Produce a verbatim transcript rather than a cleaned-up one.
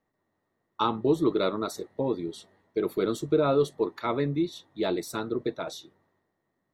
Ambos lograron hacer podios, pero fueron superados por Cavendish y Alessandro Petacchi.